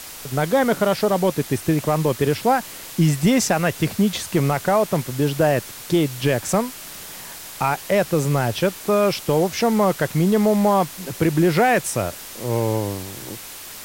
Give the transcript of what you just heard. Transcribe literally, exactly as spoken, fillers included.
Ногами хорошо работает, из тэквондо перешла. И здесь она техническим нокаутом побеждает Кейт Джексон. А это значит, что, в общем, как минимум приближается